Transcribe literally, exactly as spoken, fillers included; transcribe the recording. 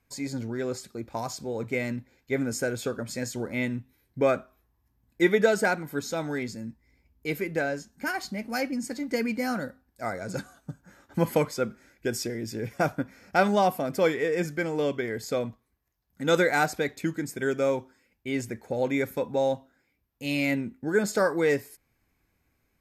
season is realistically possible, again, given the set of circumstances we're in. But if it does happen for some reason, if it does, gosh, Nick, why are you being such a Debbie Downer? All right, guys, I'm going to focus up, get serious here. Having a lot of fun. I told you, it's been a little bit here. So another aspect to consider, though, is the quality of football. And we're going to start with